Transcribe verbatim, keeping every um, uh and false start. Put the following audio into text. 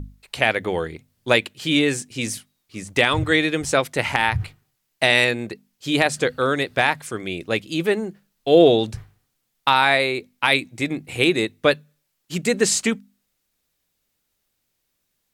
category. Like he is, he's he's downgraded himself to hack, and he has to earn it back for me. Like even old, I I didn't hate it, but he did the stupid.